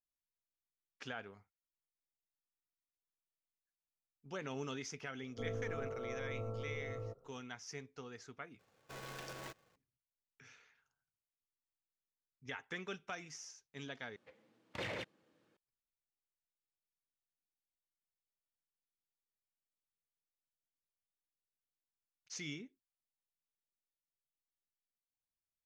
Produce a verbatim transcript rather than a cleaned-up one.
Claro. Bueno, uno dice que habla inglés, pero en realidad es inglés con acento de su país. Ya, tengo el país en la cabeza. Sí,